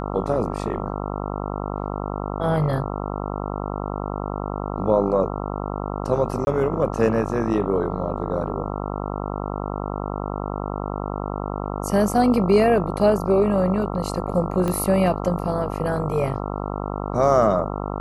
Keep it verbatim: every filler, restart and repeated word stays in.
O tarz bir şey mi? Aynen. Vallahi tam hatırlamıyorum ama T N T diye bir oyun vardı galiba. Sen sanki bir ara bu tarz bir oyun oynuyordun işte kompozisyon yaptım falan filan diye. Ha,